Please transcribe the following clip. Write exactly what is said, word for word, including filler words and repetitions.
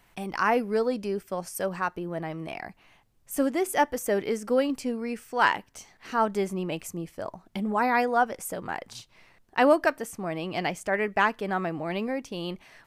And I really do feel so happy when I'm there. So this episode is going to reflect how Disney makes me feel and why I love it so much. I woke up this morning and I started back in on my morning routine